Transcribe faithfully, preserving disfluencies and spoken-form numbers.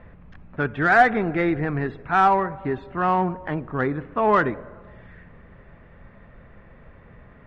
The dragon gave him his power, his throne, and great authority.